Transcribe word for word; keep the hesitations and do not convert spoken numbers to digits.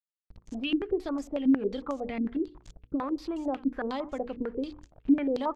జీవిత సమస్యలను ఎదుర్కోవడానికి కౌన్సిలింగ్ నాకు సహాయపడకపోతే నేను ఎలా